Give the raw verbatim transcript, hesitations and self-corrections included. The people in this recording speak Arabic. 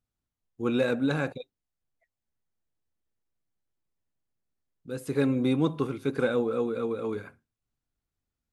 واللي قبلها كان. بس كان بيمطوا في الفكرة قوي قوي قوي قوي يعني.